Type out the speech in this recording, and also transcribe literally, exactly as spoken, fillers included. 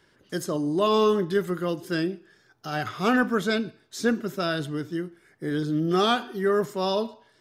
It's a long, difficult thing. I one hundred percent sympathize with you. It is not your fault.